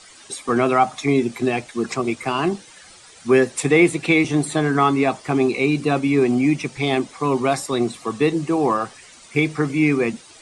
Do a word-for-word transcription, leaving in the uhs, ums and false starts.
For another opportunity to connect with Tony Khan, with today's occasion centered on the upcoming A E W and New Japan Pro Wrestling's Forbidden Door pay-per-view at